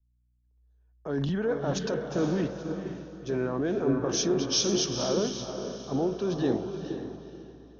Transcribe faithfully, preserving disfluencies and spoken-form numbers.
El llibre ha estat traduït, generalment en versions censurades, a moltes llengües.